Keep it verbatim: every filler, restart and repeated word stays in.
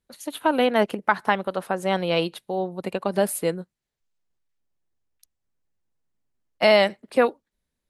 Não sei se eu te falei, né? Aquele part-time que eu tô fazendo, e aí, tipo, vou ter que acordar cedo. É, que eu.